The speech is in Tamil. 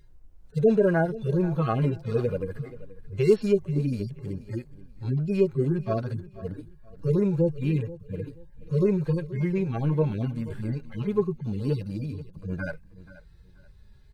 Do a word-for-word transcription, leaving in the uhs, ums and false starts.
சிதம்பரனார் துறைமுக ஆணைய தலைவர் அவர்கள் தேசிய கொள்கையை குறித்து மத்திய தொழில் பாதுகாப்பு துறைமுக தீயணைப்புத்துறை துறைமுக வெள்ளி மாணவ மாணவியர்களின் அணிவகுப்பு மரியாதையை ஏற்றுக்கொண்டார்.